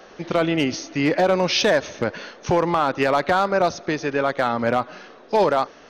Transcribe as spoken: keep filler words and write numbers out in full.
centralinisti erano chef formati alla Camera a spese della Camera. Ora